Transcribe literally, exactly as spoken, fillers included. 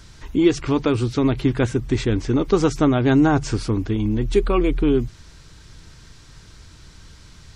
i jest kwota rzucona kilkaset tysięcy, no to zastanawia, na co są te inne. Gdziekolwiek